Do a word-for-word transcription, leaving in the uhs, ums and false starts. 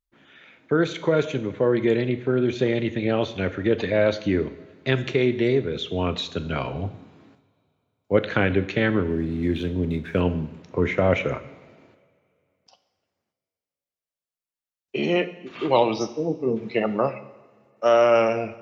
First question before we get any further, say anything else, and I forget to ask you. M K Davis wants to know, what kind of camera were you using when you filmed Oshasha? It, well, it was a film boom camera. Uh,